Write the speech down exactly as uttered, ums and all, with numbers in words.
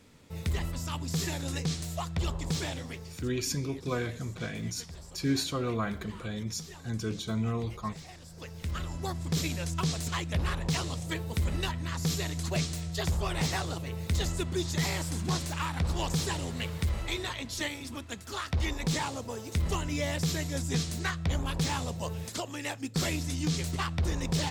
Three single-player campaigns, two storyline campaigns, and a general con- I don't work for peanuts, I'm a tiger, not an elephant. But for nothing I said it quick, just for the hell of it. Just to beat your ass was once the out-of-court settlement. Ain't nothing changed but the Glock and the caliber. You funny ass niggas is not in my caliber. Coming at me crazy, you get popped in the cat